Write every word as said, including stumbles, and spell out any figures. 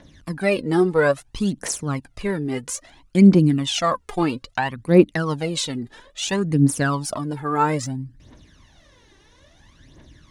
A great number of peaks like pyramids, ending in a sharp point at a great elevation, showed themselves on the horizon.